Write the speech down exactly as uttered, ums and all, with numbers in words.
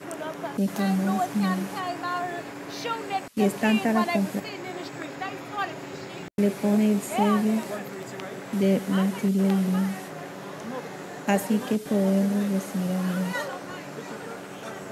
y como y es tanta la compra le pone el sello de martirio, así que podemos decir amén.